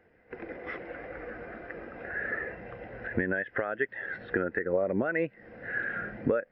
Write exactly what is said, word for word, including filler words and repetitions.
It's gonna be a nice project. It's gonna take a lot of money, but